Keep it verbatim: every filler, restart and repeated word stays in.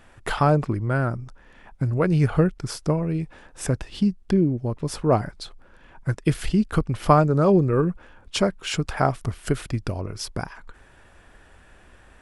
kindly man, and when he heard the story, said he'd do what was right, and if he couldn't find an owner, Jack should have the fifty dollars back.